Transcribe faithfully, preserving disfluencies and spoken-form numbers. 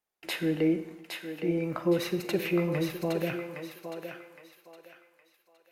to relate, to being closest to feeling his father.